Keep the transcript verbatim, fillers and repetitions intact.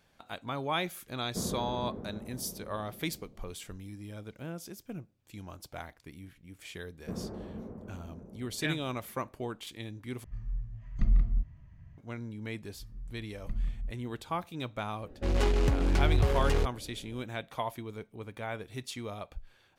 I, my wife and I saw an Insta or a Facebook post from you the other. Uh, it's, it's been a few months back that you've you've shared this. Um, you were sitting yeah. on a front porch in beautiful when you made this video, and you were talking about uh, having a hard conversation. You went and had coffee with a with a guy that hit you up